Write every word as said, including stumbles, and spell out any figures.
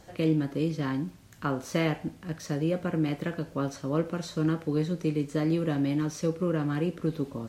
Aquell mateix any, el CERN accedia a permetre que qualsevol persona pogués utilitzar lliurement el seu programari i protocol.